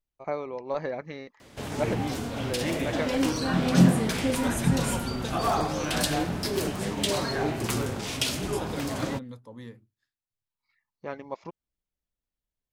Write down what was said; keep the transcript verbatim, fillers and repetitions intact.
بحاول والله يعني. الواحد ي- ما كان. أقل من الطبيعي. يعني المفروض